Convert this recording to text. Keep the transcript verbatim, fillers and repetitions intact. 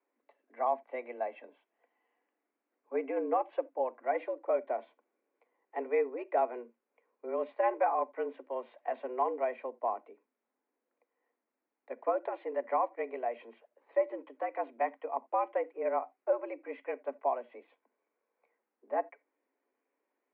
draft regulations. We do not support racial quotas, and where we govern, we will stand by our principles as a non-racial party. The quotas in the draft regulations threaten to take us back to apartheid-era overly prescriptive policies. That